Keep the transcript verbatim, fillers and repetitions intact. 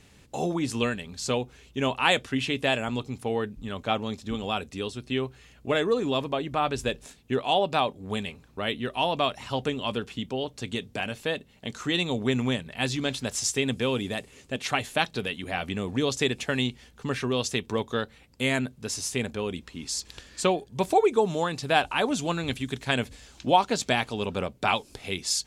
always learning. So, you know, I appreciate that, and I'm looking forward, you know, God willing, to doing a lot of deals with you. What I really love about you, Bob, is that you're all about winning, right? You're all about helping other people to get benefit and creating a win-win. As you mentioned, that sustainability, that that trifecta that you have, you know, real estate attorney, commercial real estate broker, and the sustainability piece. So before we go more into that, I was wondering if you could kind of walk us back a little bit about PACE.